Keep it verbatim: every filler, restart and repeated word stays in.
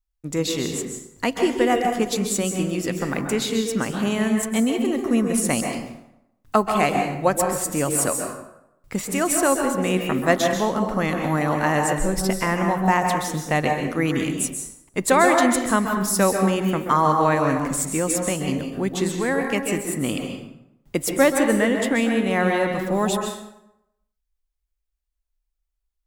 Dishes. I keep it at the kitchen sink and use it for my dishes, my hands, and even to clean the sink. Okay, what's Castile soap? Castile soap is made from vegetable and plant oil as opposed to animal fats or synthetic ingredients. Its origins come from soap made from olive oil in Castile, Spain, which is where it gets its name. It spread to the Mediterranean area before